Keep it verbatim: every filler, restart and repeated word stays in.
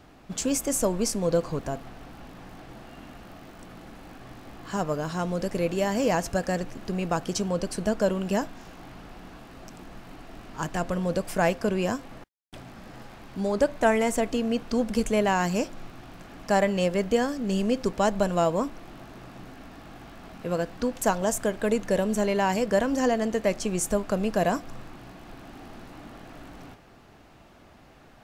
पंचवीस ते सव्वीस मोदक होतात। हा बघा, हा मोदक रेडी आहे। याच प्रकारे तुम्ही बाकीचे मोदक सुद्धा करून घ्या। आता आपण मोदक फ्राय करूया। मोदक तळण्यासाठी मी तूप घेतलेला आहे, कारण नैवेद्य नेहमी तुपात बनवावं। हे बघा, तूप चांगलाच कडकडीत गरम झालेला आहे। गरम झाल्यानंतर त्याची विस्तव कमी करा।